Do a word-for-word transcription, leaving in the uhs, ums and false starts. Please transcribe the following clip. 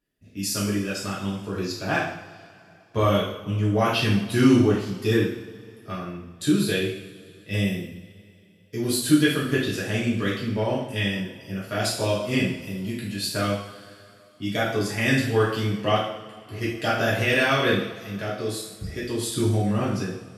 He's somebody that's not known for his bat. But when you watch him do what he did on Tuesday, and it was two different pitches, a hanging breaking ball and, and a fastball in. And you can just tell he got those hands working, brought hit, got that head out and, and got those hit those two home runs. And